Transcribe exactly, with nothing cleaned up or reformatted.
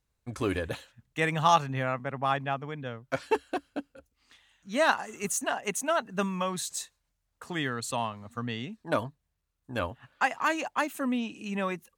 included. Getting hot in here. I better wind down the window. Yeah, it's not it's not the most clear song for me. No, no. I, I, I for me, you know, it's